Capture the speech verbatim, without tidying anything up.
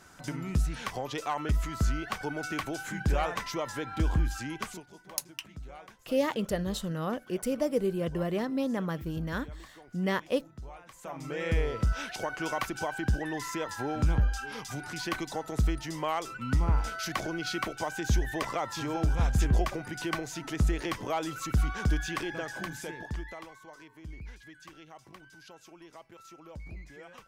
de musique. Rangez armes et fusils, remontez vos fudales. Je suis avec de Ruzi sur le trottoir de Pigalle. Care International iteithagiriria andu aria mena mathina na sa mère. Je crois que le rap c'est pas fait pour nos cerveaux. Non. Vous trichez que quand on se fait du mal. mal. Je suis trop niché pour passer sur vos radios. C'est trop compliqué, mon cycle est cérébral. Il suffit de tirer d'un coup sec pour que le talent soit révélé. Je vais tirer à bout, touchant sur les rappeurs sur leur bunker.